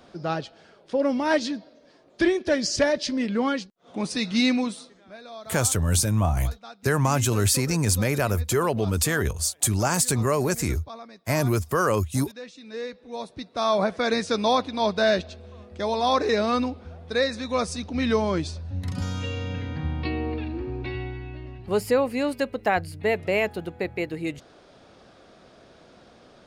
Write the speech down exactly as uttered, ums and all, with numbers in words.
cidade. Foram mais de trinta e sete milhões. Conseguimos. Customers in mind. Their modular seating is made out of durable materials to last and grow with you. And with Burrow, you destinei para o hospital, referência Norte e Nordeste, que é o Laureano, três vírgula cinco milhões. Você ouviu os deputados Bebeto, do P P do Rio de Janeiro,